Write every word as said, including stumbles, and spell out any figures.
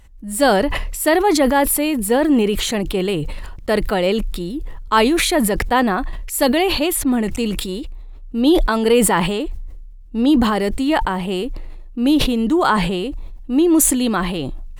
जर सर्व जगाचे जर निरीक्षण केले, तर कळेल की आयुष्य जगताना सगळे हेच म्हणतील की, मी अंग्रेज आहे, मी भारतीय आहे, मी हिंदू आहे, मी मुस्लिम आहे.